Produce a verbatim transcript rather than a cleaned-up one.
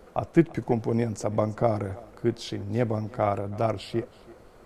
atât pe componența bancară cât și nebancară, dar și